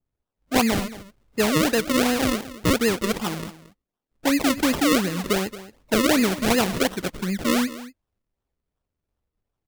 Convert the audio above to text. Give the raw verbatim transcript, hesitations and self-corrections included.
那么人类的 D N A 会不会有不同？根据最新的研究，人类每条染色体的平均